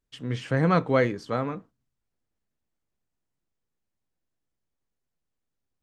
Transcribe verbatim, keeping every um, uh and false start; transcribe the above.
مش مش فاهمها كويس، فاهمة؟